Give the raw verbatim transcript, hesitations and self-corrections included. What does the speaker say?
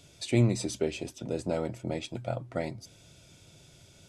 Extremely suspicious that there's no information about brains.